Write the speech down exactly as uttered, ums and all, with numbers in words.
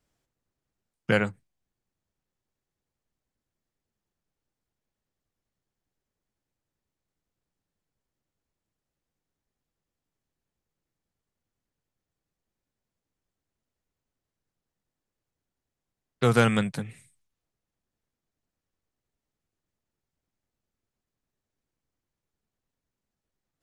Claro. Totalmente.